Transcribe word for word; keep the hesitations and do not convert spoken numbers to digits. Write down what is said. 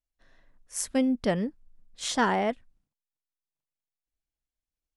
Swinton, Shire.